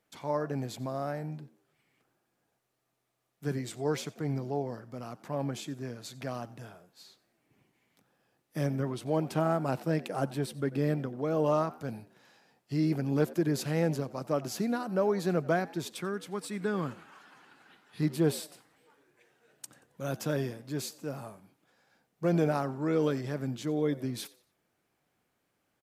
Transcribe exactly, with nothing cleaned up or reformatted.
his heart and his mind that he's worshiping the Lord. But I promise you this, God does. And there was one time I think I just began to well up, and he even lifted his hands up. I thought, does he not know he's in a Baptist church? What's he doing? He just, but I tell you, just, um, Brenda and I really have enjoyed these